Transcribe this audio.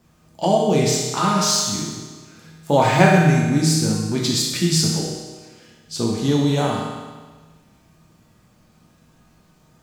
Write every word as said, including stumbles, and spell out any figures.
always asks you for heavenly wisdom which is peaceable. So here we are.